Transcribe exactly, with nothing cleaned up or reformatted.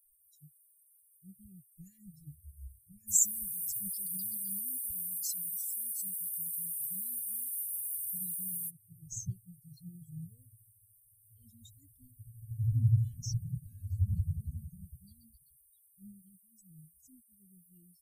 Então, tarde, nas Índias, um tornado muito lindo, São Sul, São Pecado muito grande, né? Que já vem aí a época da seca dos rios de novo. E a gente está aqui, um passo, um passo, um retorno, um retorno, e ninguém faz nada. Você não poderia ver isso